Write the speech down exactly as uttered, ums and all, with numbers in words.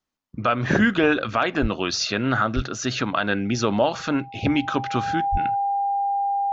Beim Hügel-Weidenröschen handelt es sich um einen mesomorphen Hemikryptophyten.